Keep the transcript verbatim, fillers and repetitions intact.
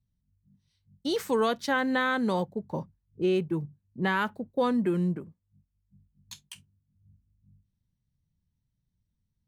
Ifuru ọcha na-anọ ọkụkọ edo na akwụkwọ ndụ ndụ.